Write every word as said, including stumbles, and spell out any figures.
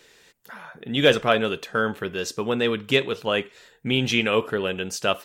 and you guys will probably know the term for this, but when they would get with like Mean Gene Okerlund and stuff,